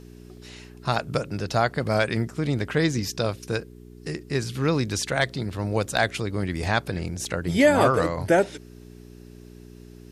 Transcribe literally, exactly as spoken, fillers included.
hot button to talk about, including the crazy stuff that is really distracting from what's actually going to be happening starting yeah, tomorrow. That, that